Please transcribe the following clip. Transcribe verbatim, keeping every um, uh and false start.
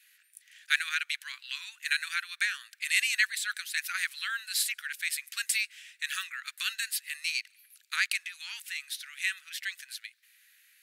I know how to be brought low, and I know how to abound. In any and every circumstance, I have learned the secret of facing plenty and hunger, abundance and need. I can do all things through him who strengthens me.